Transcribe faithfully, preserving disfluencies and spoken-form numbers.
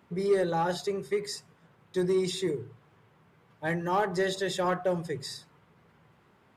be a lasting fix to the issue, and not just a short-term fix.